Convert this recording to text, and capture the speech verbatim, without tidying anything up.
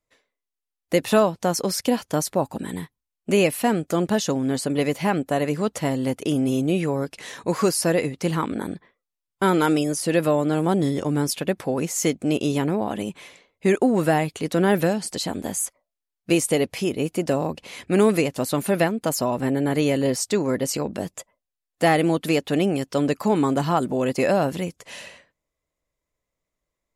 Det pratas och skrattas bakom henne. Det är femton personer som blivit hämtade vid hotellet inne i New York och skjutsade ut till hamnen. Anna minns hur det var när de var ny och mönstrade på i Sydney i januari. Hur overkligt och nervöst det kändes. Visst är det pirrigt idag, men hon vet vad som förväntas av henne när det gäller stewardessjobbet. Däremot vet hon inget om det kommande halvåret i övrigt.